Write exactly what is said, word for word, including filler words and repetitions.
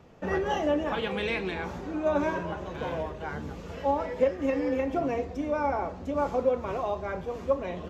เขายังไม่เร่งเลยครับเรือฮะต่ออาการอ๋อเห็นเห็นเห็นช่วงไหนที่ว่าที่ว่าเขาโดนหมาแล้วออกอาการช่วงช่วงไหน